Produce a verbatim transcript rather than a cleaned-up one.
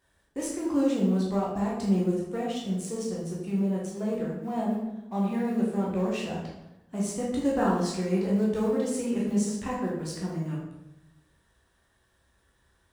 This conclusion was brought back to me with fresh insistence a few minutes later when, on hearing the front door shut, I stepped to the balustrade and looked over to see if Missus Packard was coming up.